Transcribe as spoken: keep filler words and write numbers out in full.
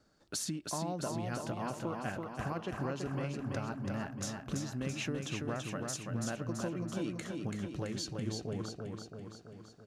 See all that we have to offer at project resume dot net. Please make sure to reference Medical Coding Geek when you place your order.